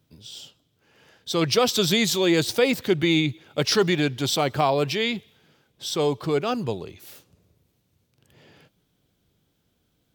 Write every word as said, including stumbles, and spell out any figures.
So just as easily as faith could be attributed to psychology, so could unbelief.